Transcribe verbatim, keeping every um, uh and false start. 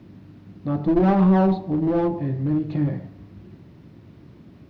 Natura House Omron and Manicare